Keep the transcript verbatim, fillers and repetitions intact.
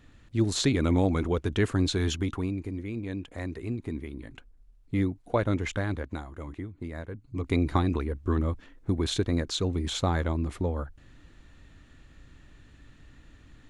You'll see in a moment what the difference is between convenient and inconvenient. You quite understand it now, don't you?" he added, looking kindly at Bruno, who was sitting at Sylvie's side on the floor.